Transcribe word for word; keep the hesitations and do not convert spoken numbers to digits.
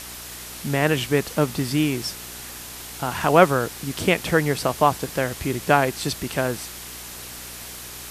management of disease. Uh, however, you can't turn yourself off to therapeutic diets just because